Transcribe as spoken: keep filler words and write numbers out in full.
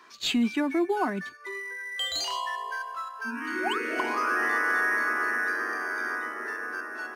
Choose your reward.